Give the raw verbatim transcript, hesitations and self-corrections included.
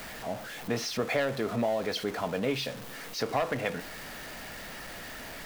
This is repaired through homologous recombination. So PARP inhibitor